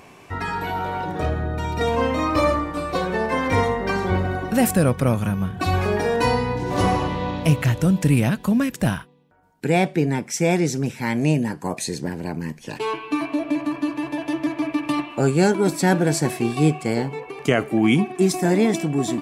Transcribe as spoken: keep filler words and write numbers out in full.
Δεύτερο πρόγραμμα εκατόν τρία κόμμα επτά. Πρέπει να ξέρεις μηχανή να κόψεις μαύρα μάτια. Ο Γιώργος Τσάμπρας αφηγείται και ακούει ιστορίες του Μπουζουκή.